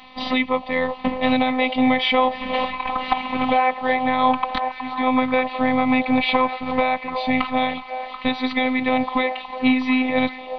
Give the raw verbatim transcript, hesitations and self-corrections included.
sleep up there, and then I'm making my shelf for the back right now. He's doing my bed frame, I'm making the shelf for the back at the same time. This is going to be done quick, easy, and